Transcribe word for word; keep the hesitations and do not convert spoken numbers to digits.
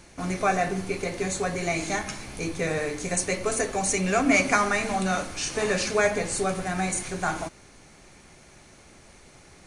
On n'est pas à l'abri que quelqu'un soit délinquant et qu'il ne respecte pas cette consigne-là, mais quand même, on a fait le choix qu'elle soit vraiment inscrite dans le contrat.